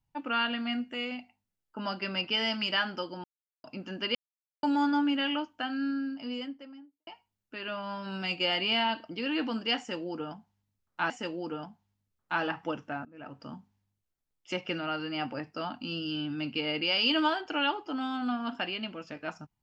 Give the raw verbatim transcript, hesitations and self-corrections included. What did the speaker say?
probablemente como que me quede mirando, como intentaría como no mirarlos tan evidentemente, pero me quedaría, yo creo que pondría seguro, a seguro a las puertas del auto, si es que no lo tenía puesto, y me quedaría ahí nomás dentro del auto, no, no bajaría ni por si acaso.